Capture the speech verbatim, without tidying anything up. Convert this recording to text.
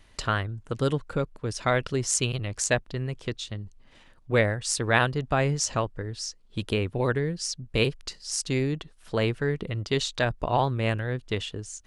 time the little cook was hardly seen except in the kitchen, where, surrounded by his helpers, he gave orders, baked, stewed, flavored, and dished up all manner of dishes.